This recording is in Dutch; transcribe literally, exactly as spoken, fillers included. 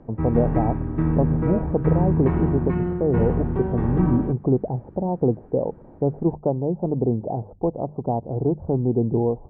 van de raad, want hoe gebruikelijk is het dat de speler of de familie een club aansprakelijk stelt? Dat vroeg Carné van der Brink aan sportadvocaat Rutger Middendorf.